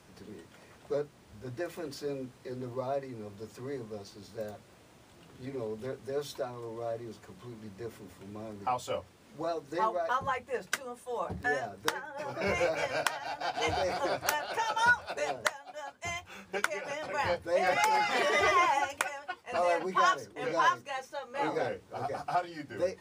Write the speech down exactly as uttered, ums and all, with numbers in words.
to me. But the difference in, in the riding of the three of us is that, you know, their, their style of riding is completely different from mine. How so? Well, they ride. I'm like this, two and four. Yeah. Come on. They All right, we got Pops, it. We and got Pops it. got something else. Okay. Okay. How do you do they, it?